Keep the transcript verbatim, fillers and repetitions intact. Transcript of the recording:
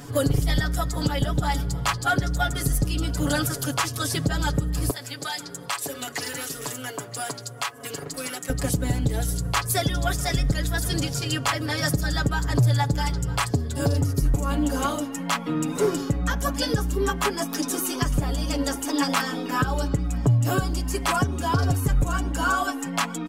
Kondihlala phapho ngayilobali. Bawne kwabezi skimi kuransa chithixo shibanga kukhisa libali. Semakhaya zoringa nobali. Ndingukwela pheka spendas. Seli washali girls fasindichi yibhena yasithola ba antela kali. Ewe ndithi kwani ngawe. Apho klinga phuma khona sichithisi ahlale yena sithanga ngawe. Ewe ndithi kwani ngawe.